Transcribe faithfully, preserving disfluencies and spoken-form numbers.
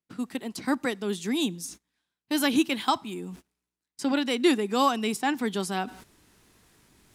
who could interpret those dreams. He was like, he can help you. So what did they do? They go and they send for Joseph.